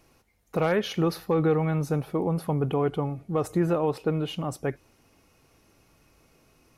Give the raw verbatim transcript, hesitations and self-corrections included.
Drei Schlussfolgerungen sind für uns von Bedeutung, was diese ausländischen Aspekte